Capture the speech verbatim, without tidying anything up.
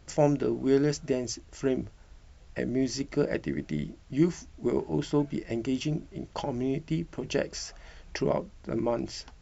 from the various dance films and musical activities, youths will also be engaging in community projects throughout the month